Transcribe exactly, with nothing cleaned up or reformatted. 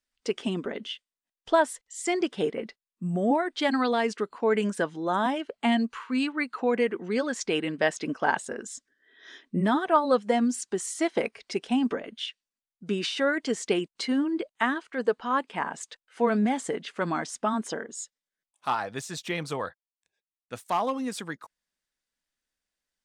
to Cambridge, plus syndicated more generalized recordings of live and pre-recorded real estate investing classes, not all of them specific to Cambridge. Be sure to stay tuned after the podcast for a message from our sponsors. Hi, this is James Orr. The following is a recording.